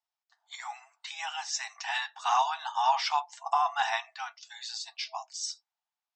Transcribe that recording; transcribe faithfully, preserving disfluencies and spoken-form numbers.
Jungtiere sind hellbraun, Haarschopf, Arme, Hände und Füße sind schwarz.